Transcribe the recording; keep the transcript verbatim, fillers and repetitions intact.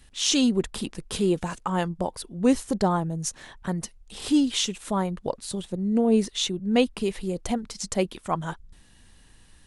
She would keep the key of that iron box with the diamonds, and he should find what sort of a noise she would make if he attempted to take it from her.